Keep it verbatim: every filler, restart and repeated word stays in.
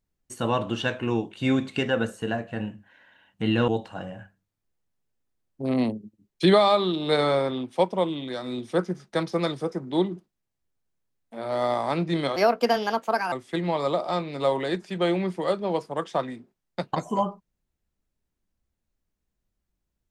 لسه برضه شكله كيوت كده، بس لا كان اللي هو واضحة يعني. مم. في بقى ال- الفترة اللي يعني اللي فاتت، الكام سنة اللي فاتت دول، آه عندي معيار كده ان انا اتفرج على الفيلم ولا لا، ان لو لقيت فيه بيومي فؤاد ما بتفرجش عليه. اصلا